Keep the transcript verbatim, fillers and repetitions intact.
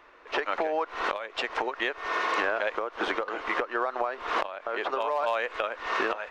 Check okay. forward. All right, check forward, yep. Yeah, okay. Good, because you got, you got your runway. All right, over yep. to the right. All right, all right. Yep. All right.